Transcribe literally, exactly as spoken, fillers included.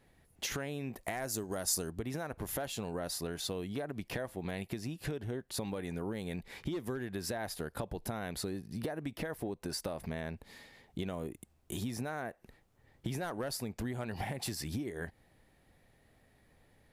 trained as a wrestler, but he's not a professional wrestler, so you got to be careful, man, because he could hurt somebody in the ring, and he averted disaster a couple times, so you got to be careful with this stuff, man. You know, he's not he's not wrestling three hundred matches a year.